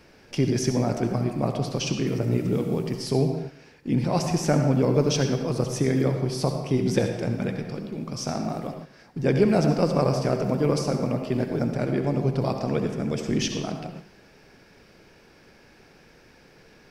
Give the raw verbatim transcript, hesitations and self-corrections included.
Kérési vonalát, hogy valamit változtassuk, igazán névről volt itt szó. Én azt hiszem, hogy a gazdaságnak az a célja, hogy szakképzett embereket adjunk a számára. Ugye a gimnáziumot az választja át Magyarországon, akinek olyan tervé vannak, hogy tovább tanul egyetemen vagy főiskolán.